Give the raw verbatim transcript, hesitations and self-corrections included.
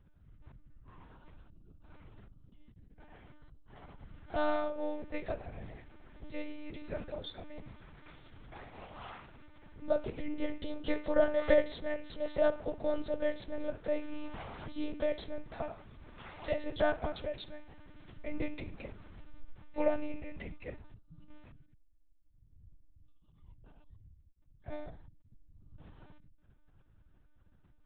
Namo Tega Dharane यही result है उसका मेन। बाकी इंडियन टीम के पुराने बैट्समैन में से आपको कौन सा बैट्समैन लगता है कि ये बैट्समैन था? जैसे चार पांच बैट्समैन इंडियन टीम के, पुरानी इंडियन टीम के। हाँ